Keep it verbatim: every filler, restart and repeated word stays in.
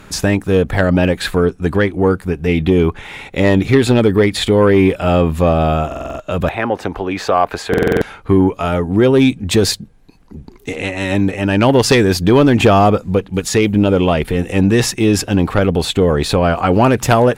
Thank the paramedics for the great work that they do. And here's another great story of uh, of a Hamilton police officer who uh, really just, and and I know they'll say this, doing their job, but but saved another life. And, and this is an incredible story. So I, I want to tell it.